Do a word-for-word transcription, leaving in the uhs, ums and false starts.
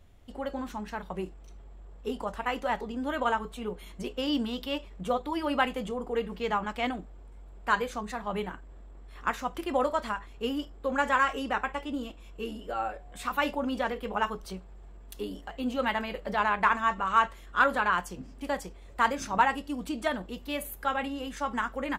কি করে কোনো সংসার হবে? এই কথাটাই তো এতদিন ধরে বলা হচ্ছিল যে এই মেয়েকে যতই ওই বাড়িতে জোর করে ঢুকিয়ে দাও না কেন, তাদের সংসার হবে না। আর সব থেকে বড় কথা, এই তোমরা যারা এই ব্যাপারটাকে নিয়ে এই সাফাই কর্মী যাদেরকে বলা হচ্ছে, এই এনজিও ম্যাডামের যারা ডান হাত বা হাত আরও যারা আছে, ঠিক আছে, তাদের সবার আগে কি উচিত জানো, এই কেস কাবারি এই সব না করে না